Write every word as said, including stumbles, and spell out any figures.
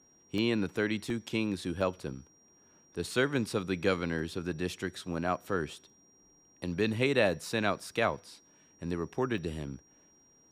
he and the thirty-two kings who helped him. The servants of the governors of the districts went out first, and Ben-Hadad sent out scouts, and they reported to him,